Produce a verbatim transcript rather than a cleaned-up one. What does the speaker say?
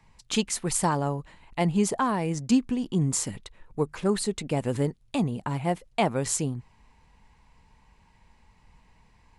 cheeks were sallow, and his eyes, deeply inset, were closer together than any I have ever seen.